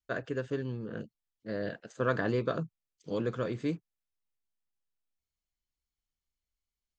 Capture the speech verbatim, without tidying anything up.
بقى كده فيلم آه، اتفرج عليه بقى واقول لك رأيي فيه.